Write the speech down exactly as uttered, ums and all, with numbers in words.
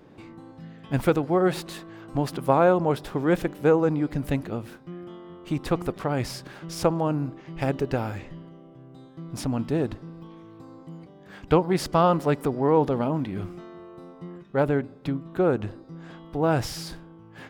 And for the worst, most vile, most horrific villain you can think of, he took the price. Someone had to die, and someone did. Don't respond like the world around you. Rather, do good, bless,